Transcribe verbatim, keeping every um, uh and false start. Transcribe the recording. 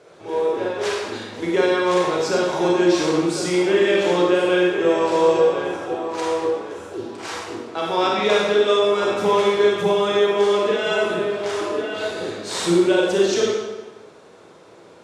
میگه امام حسن خودش رو سینه مادر دار، اما علی عبدالله اومد پایین پای مادر صورتشو